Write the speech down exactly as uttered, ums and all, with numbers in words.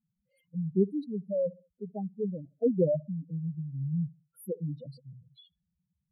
En dit is hoe hy die kan vind een uitdaging in die dynamiek vir ons as ouers.